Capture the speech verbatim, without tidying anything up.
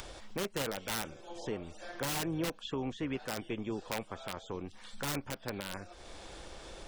ในแต่ละด้านเช่นการยกสูงชีวิตการเป็นอยู่ของประชาชนการพัฒนา